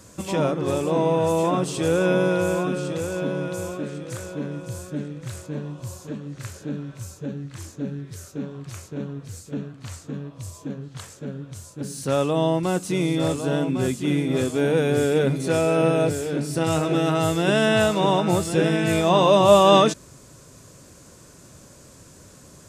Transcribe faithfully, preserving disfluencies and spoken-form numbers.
سلامتی و زندگی بهتر سهم همه امام حسینی